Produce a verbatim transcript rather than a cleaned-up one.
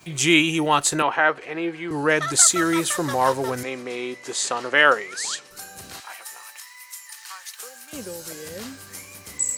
G, he wants to know, have any of you read the series from Marvel when they made The Son of Ares? I have not.